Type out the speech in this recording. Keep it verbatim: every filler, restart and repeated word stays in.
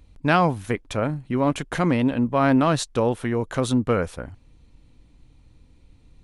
Now, Victor, you are to come in and buy a nice doll for your cousin Bertha.